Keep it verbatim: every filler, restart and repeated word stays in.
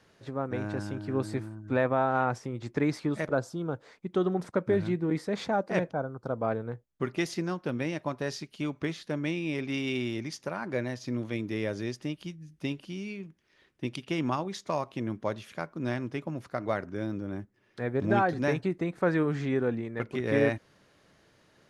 Ativamente, assim, que você Ah, leva, assim, de três quilos pra é, cima e todo mundo fica aham. perdido. Isso é chato, né, É, cara, no trabalho, né? porque senão também acontece que o peixe também ele, ele estraga, né? Se não vender, às vezes tem que tem que tem que queimar o estoque, não pode ficar, né? Não tem como ficar guardando, né? É Muito, verdade, tem né? que, tem que fazer o giro ali, né? Porque Porque é,